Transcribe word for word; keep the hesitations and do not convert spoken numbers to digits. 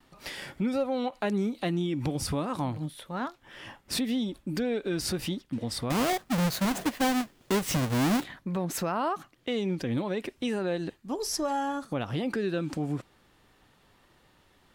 Nous avons Annie. Annie, bonsoir. Bonsoir. Suivi de euh, Sophie. Bonsoir. Bonsoir Stéphane. Et Sylvie. Bonsoir. Et nous terminons avec Isabelle. Bonsoir. Voilà, rien que des dames pour vous.